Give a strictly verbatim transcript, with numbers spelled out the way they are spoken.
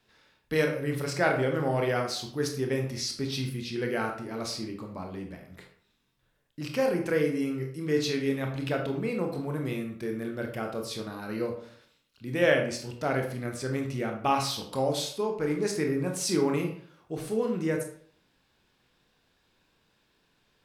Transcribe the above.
per rinfrescarvi la memoria su questi eventi specifici legati alla Silicon Valley Bank. Il carry trading invece viene applicato meno comunemente nel mercato azionario. L'idea è di sfruttare finanziamenti a basso costo per investire in azioni o fondi azionari